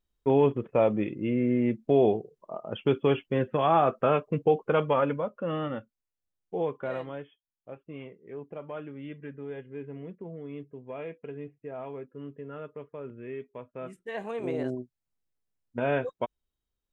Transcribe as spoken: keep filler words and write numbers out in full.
gostoso, sabe? E, pô, as pessoas pensam, ah, tá com pouco trabalho, bacana. Pô, cara, É. mas assim, eu trabalho híbrido e às vezes é muito ruim. Tu vai presencial, aí tu não tem nada pra fazer, passar Isso é ruim mesmo. o, né?